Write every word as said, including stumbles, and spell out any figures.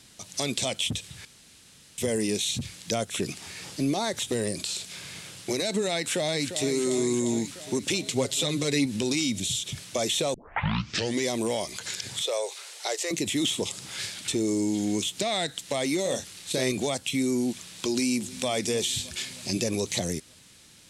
untouched various doctrine. In my experience, whenever I try to repeat what somebody believes by self, told me I'm wrong. So I think it's useful to start by your saying what you believe by this, and then we'll carry it.